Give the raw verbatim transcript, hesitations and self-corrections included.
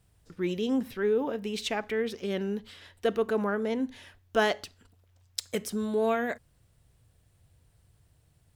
reading through of these chapters in the Book of Mormon, but it's more